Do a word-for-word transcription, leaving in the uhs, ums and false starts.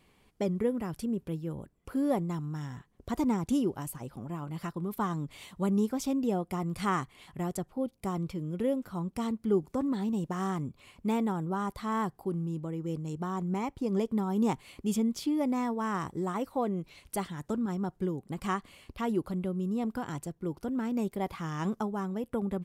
เป็นเรื่องราวที่มีประโยชน์เพื่อนำมาพัฒนาที่อยู่อาศัยของเรานะคะคุณผู้ฟังวันนี้ก็เช่นเดียวกันค่ะเราจะพูดกันถึงเรื่องของการปลูกต้นไม้ในบ้านแน่นอนว่าถ้าคุณมีบริเวณในบ้านแม้เพียงเล็กน้อยเนี่ยดิฉันเชื่อแน่ว่าหลายคนจะหาต้นไม้มาปลูกนะคะถ้าอยู่คอนโดมิเนียมก็อาจจะปลูกต้นไม้ในกระถางเอาวางไว้ตรงระ